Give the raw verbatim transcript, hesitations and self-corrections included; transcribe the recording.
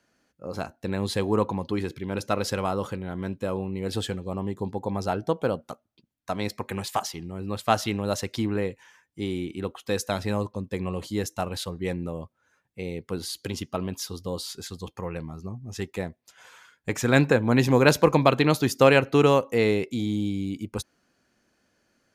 O sea, tener un seguro, como tú dices, primero está reservado generalmente a un nivel socioeconómico un poco más alto, pero t- también es porque no es fácil, ¿no? No es fácil, no es asequible y, y lo que ustedes están haciendo con tecnología está resolviendo eh, pues principalmente esos dos, esos dos problemas, ¿no? Así que, excelente, buenísimo. Gracias por compartirnos tu historia, Arturo, eh, y, y pues